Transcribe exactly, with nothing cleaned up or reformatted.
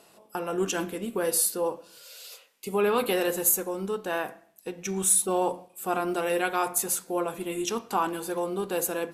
alla luce anche di questo, ti volevo chiedere se secondo te è giusto far andare i ragazzi a scuola fino ai diciotto anni o secondo te sarebbe